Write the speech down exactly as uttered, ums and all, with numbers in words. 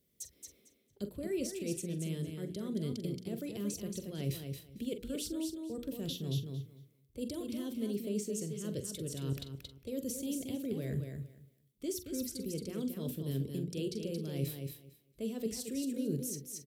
Aquarius traits in a man are dominant in every aspect of life, be it personal or professional. They don't have many faces and habits to adopt. They are the same everywhere. This proves to be a downfall for them in day-to-day life. They have extreme moods.